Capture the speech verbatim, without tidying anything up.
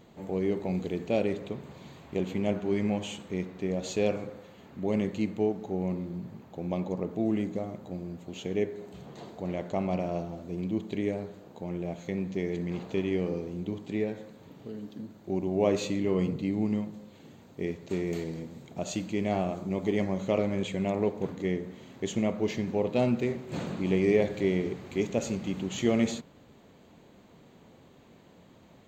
podido concretar esto y al final pudimos este, hacer buen equipo con, con Banco República, con Fuserep, con la Cámara de Industria, con la gente del Ministerio de Industrias, Uruguay siglo veintiuno. Este, así que nada, no queríamos dejar de mencionarlos porque es un apoyo importante y la idea es que, que estas instituciones